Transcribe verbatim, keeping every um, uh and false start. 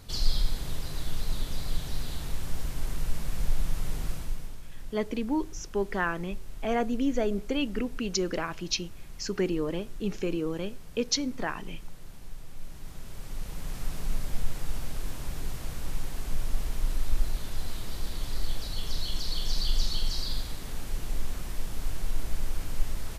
La tribù Spokane era divisa in tre gruppi geografici: superiore, inferiore e centrale.